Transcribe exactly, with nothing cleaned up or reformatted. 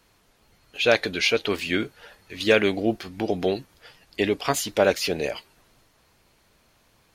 Jacques de Châteauvieux, via le groupe Bourbon, est le principal actionnaire.